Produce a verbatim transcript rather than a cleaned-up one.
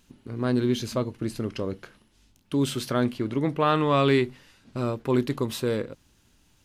manje ili više svakog pristojnog čoveka. Tu su stranke u drugom planu, ali uh, politikom se